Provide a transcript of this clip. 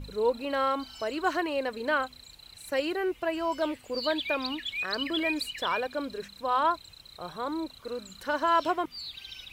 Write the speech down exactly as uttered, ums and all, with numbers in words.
रोगिणां परिवहनेन विना सैरन् प्रयोगं कुर्वन्तं आम्ब्युलेन्स् चालकं दृष्ट्वा अहं क्रुद्धः अभवम्।